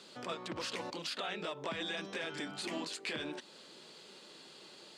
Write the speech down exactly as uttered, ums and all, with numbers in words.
Bald über Stock und Stein, dabei lernt er den Toast kennen.